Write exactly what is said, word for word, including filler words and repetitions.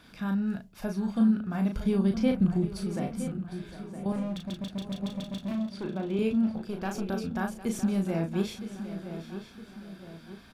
kann versuchen, meine Prioritäten gut zu setzen und zu überlegen, okay, das und das und das ist mir sehr wichtig.